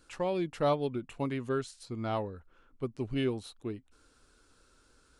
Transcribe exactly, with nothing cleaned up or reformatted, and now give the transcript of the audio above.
trolley traveled at twenty versts an hour, but the wheels squeaked.